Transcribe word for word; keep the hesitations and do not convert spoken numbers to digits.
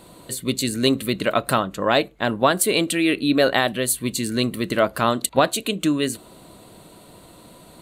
which is linked with your account. All right, and once you enter your email address which is linked with your account, what you can do is